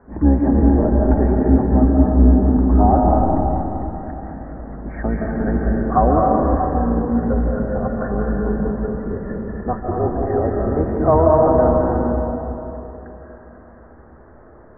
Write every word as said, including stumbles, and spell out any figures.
Schnell war der Geschichte nochmal fragen. Ich schaue das direkt aus und das Ganze abkühlen und interessiert. Das macht die Optik nicht aus, sondern